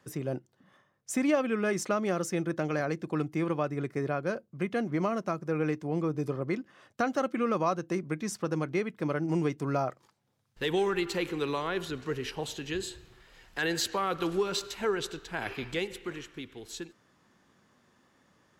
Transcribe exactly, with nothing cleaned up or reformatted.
சீலன் சிரியாவில் உள்ள இஸ்லாமிய அரசு என்று தங்களை அழைத்துக் கொள்ளும் தீவிரவாதிகளுக்கு எதிராக பிரிட்டன் விமான தாக்குதல்களை துவங்குவது தொடர்பில் தன் தரப்பில் உள்ள வாதத்தை பிரிட்டிஷ் பிரதமர் David Cameron முன்வைத்துள்ளார். They've already taken the lives of British hostages and inspired the worst terrorist attack against British people since